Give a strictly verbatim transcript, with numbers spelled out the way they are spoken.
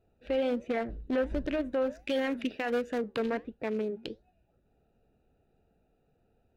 Diferencia, los otros dos quedan fijados automáticamente.